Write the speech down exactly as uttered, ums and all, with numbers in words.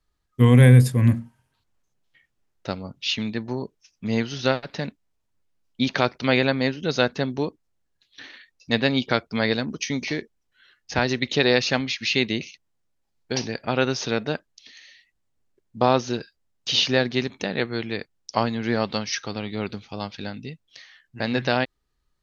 Doğru, evet, onu. Tamam. Şimdi bu mevzu zaten ilk aklıma gelen mevzu da zaten bu. Neden ilk aklıma gelen bu? Çünkü sadece bir kere yaşanmış bir şey değil. Böyle arada sırada bazı kişiler gelip der ya böyle aynı rüyadan şu kadar gördüm falan filan diye. Hı Bende hı. de aynı.